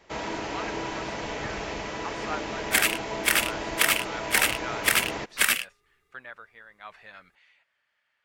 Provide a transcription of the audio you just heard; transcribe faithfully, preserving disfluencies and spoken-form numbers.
For never hearing of him.